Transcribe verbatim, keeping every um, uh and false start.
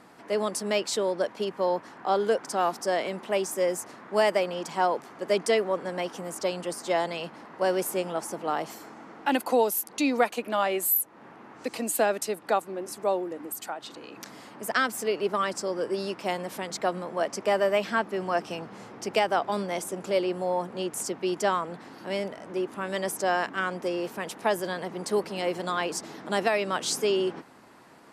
They want to make sure that people are looked after in places where they need help, but they don't want them making this dangerous journey where we're seeing loss of life. And of course, do you recognise the Conservative government's role in this tragedy? It's absolutely vital that the U K and the French government work together. They have been working together on this, and clearly more needs to be done. I mean, the Prime Minister and the French President have been talking overnight, and I very much see